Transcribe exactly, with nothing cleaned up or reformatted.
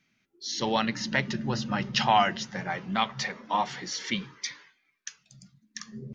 So unexpected was my charge that I knocked him off his feet.